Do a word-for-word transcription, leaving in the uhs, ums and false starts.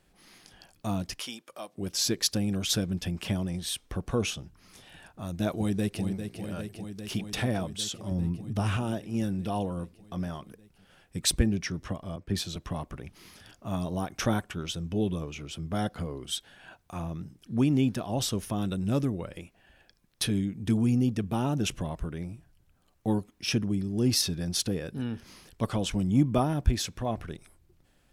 uh, to keep up with sixteen or seventeen counties per person. Uh, that way they can, they can, uh, they can keep tabs on the high-end dollar amount expenditure pro- uh, pieces of property, uh, like tractors and bulldozers and backhoes. Um, we need to also find another way to, do we need to buy this property or should we lease it instead? Mm. Because when you buy a piece of property,